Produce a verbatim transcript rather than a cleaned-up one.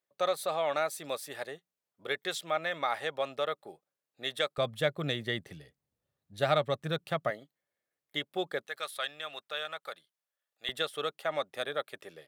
ସତର ଶହ ଅଣାଶି ମସିହାରେ ବ୍ରିଟିଶମାନେ ମାହେ ବନ୍ଦରକୁ ନିଜ କବ୍‌ଜାକୁ ନେଇଯାଇଥିଲେ, ଯାହାର ପ୍ରତିରକ୍ଷା ପାଇଁ ଟିପୁ କେତେକ ସୈନ୍ୟ ମୁତୟନ କରି ନିଜ ସୁରକ୍ଷା ମଧ୍ୟରେ ରଖିଥିଲେ ।